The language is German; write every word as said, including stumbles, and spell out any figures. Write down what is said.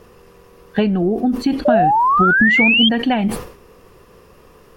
Renault und Citroën boten schon in der kleinsten